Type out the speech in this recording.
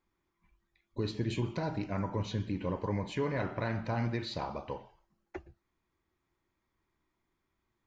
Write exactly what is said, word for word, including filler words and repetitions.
Questi risultati hanno consentito la promozione al prime time del sabato.